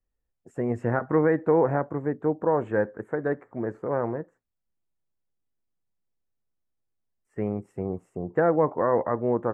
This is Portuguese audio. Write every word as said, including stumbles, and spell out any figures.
Sim, você reaproveitou, reaproveitou o projeto. E foi daí que começou realmente? Sim, sim, sim. Tem alguma, co- algum outro